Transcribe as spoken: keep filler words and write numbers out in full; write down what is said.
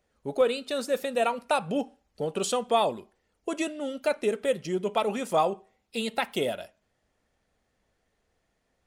O Corinthians defenderá um tabu contra o São Paulo, o de nunca ter perdido para o rival em Itaquera.